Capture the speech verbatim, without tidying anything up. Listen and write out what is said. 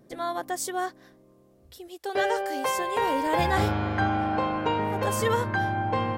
今私は君と長く一緒にはいられない。私は